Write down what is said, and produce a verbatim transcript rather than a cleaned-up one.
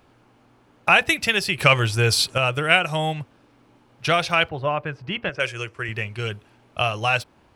I think Tennessee covers this. Uh, they're at home. Josh Heupel's offense, defense actually looked pretty dang good uh, last